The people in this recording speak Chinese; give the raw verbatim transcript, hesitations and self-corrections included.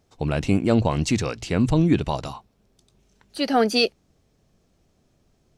我们来听央广记者田方玉的报道。据统计，